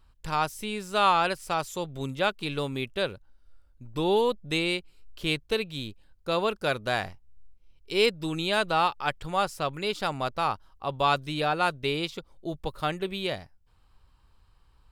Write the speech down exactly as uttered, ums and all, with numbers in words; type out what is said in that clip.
ठास्सी ज्हार सत्त सौ बुंजा किलोमीटर दो दे खेतर गी कवर करदा ऐ, एह् दुनिया दा अट्ठमां सभनें शा मता अबादी आह्‌ला देश उपखंड बी ऐ।